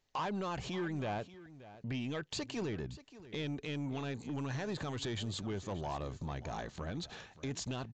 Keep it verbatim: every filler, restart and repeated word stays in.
I'm not hearing that being articulated. And and when I when I have these conversations with a lot of my guy friends, it's not